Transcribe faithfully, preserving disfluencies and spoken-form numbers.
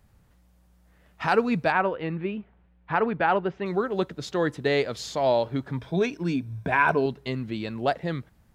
How do we battle envy? How do we battle this thing? We're going to look at the story today of Saul, who completely battled envy and let him